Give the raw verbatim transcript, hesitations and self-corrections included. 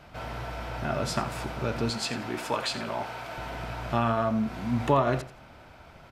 No, that's not, that doesn't seem to be flexing at all. Um, but